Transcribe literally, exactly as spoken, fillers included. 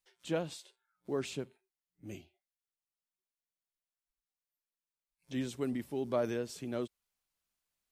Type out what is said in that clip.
Just worship me. Jesus wouldn't be fooled by this. He knows